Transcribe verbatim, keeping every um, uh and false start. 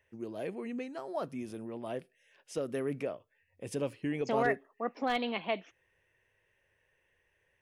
in real life, or you may not want to use it in real life. So there we go. Instead of hearing so about we're, it, we're planning ahead.